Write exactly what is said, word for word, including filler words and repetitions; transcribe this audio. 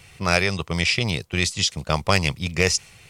на аренду помещений туристическим компаниям и гостям.